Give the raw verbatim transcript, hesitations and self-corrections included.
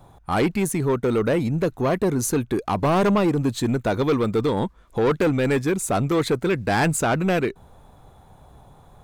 ITC ஹோட்டலோட இந்த quarter result அபாரமா இருந்துச்சுன்னு தகவல் வந்ததும் ஹோட்டல் மேனேஜர் சந்தோஷத்துல டான்ஸ் ஆடுனாரு.